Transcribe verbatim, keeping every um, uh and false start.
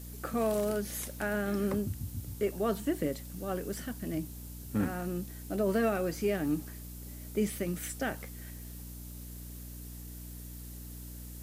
because um, it was vivid while it was happening. Hmm. Um, and although I was young, these things stuck.